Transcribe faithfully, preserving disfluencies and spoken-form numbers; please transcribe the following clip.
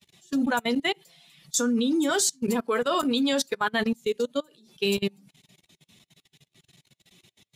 seguramente son niños, ¿de acuerdo? Niños que van al instituto y que